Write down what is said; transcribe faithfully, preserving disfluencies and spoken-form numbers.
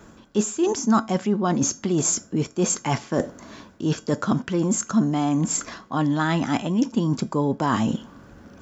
It seems not everyone is pleased with this effort if the complaints comments online are anything to go by.